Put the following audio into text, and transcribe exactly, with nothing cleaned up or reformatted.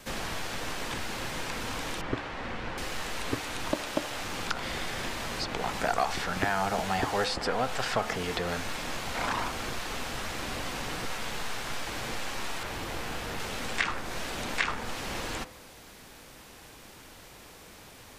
Just block that off for now. I don't want my horse to... What the fuck are you doing?